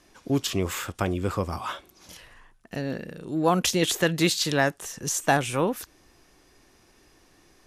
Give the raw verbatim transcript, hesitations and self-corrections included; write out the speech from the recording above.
uczniów pani wychowała? Łącznie czterdzieści lat stażu.